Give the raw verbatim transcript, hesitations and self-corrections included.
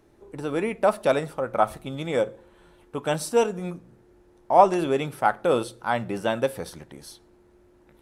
it is a very tough challenge for a traffic engineer to consider the, all these varying factors and design the facilities.